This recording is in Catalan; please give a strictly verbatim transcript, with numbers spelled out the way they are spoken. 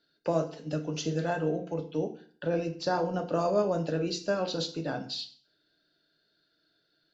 pot, de considerar-ho oportú, realitzar una prova o entrevista als aspirants.